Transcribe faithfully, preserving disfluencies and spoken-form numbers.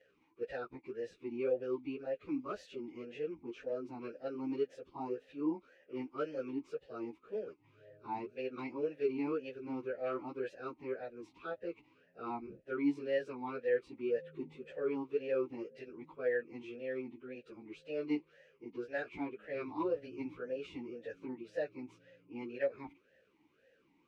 The topic of this video will be my combustion engine, which runs on an unlimited supply of fuel and an unlimited supply of coolant. I've made my own video, even though there are others out there on this topic. Um, the reason is I wanted there to be a good tutorial video that didn't require an engineering degree to understand it. It does not try to cram all of the information into thirty seconds, and you don't have to